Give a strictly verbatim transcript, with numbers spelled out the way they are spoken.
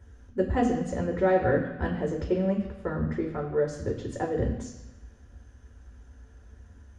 The peasants and the driver unhesitatingly confirmed Trifon Borisovich's evidence.